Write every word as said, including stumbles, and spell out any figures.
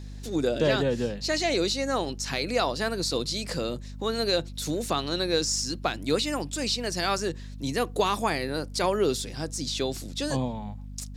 布的，对对对，像现在有一些那种材料，像那个手机壳或者那个厨房的那个石板，有一些那种最新的材料是你这刮坏了浇热水它自己修复，就是。哦